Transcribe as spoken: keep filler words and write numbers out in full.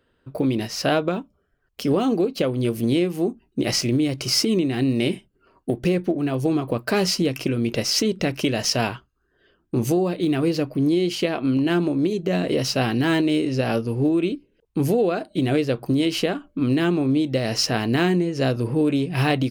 kumi na saba. Kiwango cha unyevunyevu ni asilimia tisini na nne. Upepo unavuma kwa kasi ya kilomita sita kila saa. Mvua inaweza kunyesha mnamo mida ya saa nane za adhuhuri. Mvua inaweza kunyesha mnamo mida ya saa nane za adhuhuri hadi